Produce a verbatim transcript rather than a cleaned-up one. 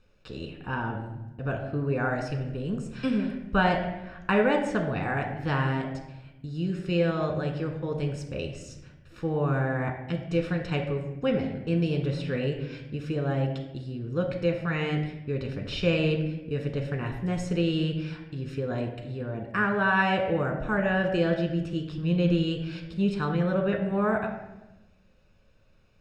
um, about who we are as human beings. Mm-hmm. But I read somewhere that you feel like you're holding space for a different type of women in the industry. You feel like you look different, you're a different shade, you have a different ethnicity, you feel like you're an ally or a part of the L G B T community. Can you tell me a little bit more?